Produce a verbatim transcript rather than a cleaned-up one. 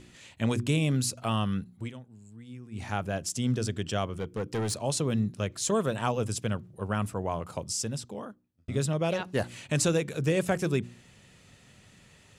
And with games, um, we don't really have that. Steam does a good job of it, but there was also an like sort of an outlet that's been a, around for a while called Cinescore. You guys know about yeah. it? Yeah. And so they they effectively